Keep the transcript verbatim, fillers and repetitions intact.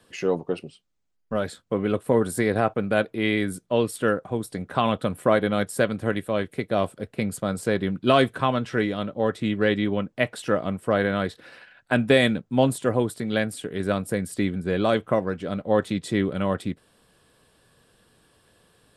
sure over Christmas. Right. Well, we look forward to see it happen. That is Ulster hosting Connacht on Friday night, seven thirty-five kickoff at Kingspan Stadium. Live commentary on R T Radio one Extra on Friday night. And then Munster hosting Leinster is on Saint Stephen's Day. Live coverage on R T two and R T